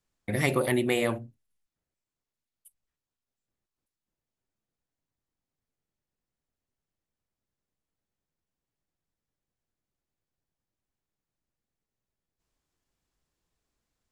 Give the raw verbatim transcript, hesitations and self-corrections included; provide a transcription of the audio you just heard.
Bạn có hay coi anime không?